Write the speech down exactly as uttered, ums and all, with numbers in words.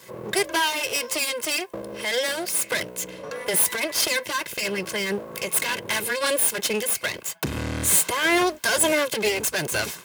Goodbye, A T and T. Hello, Sprint. The Sprint Share Pack family plan. It's got everyone switching to Sprint. Style doesn't have to be expensive.